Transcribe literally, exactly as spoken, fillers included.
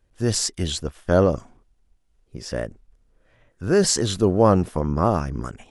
"This is the fellow," he said. "This is the one for my money."